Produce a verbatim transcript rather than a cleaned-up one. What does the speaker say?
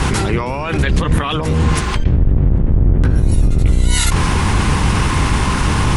Ayun, network problem.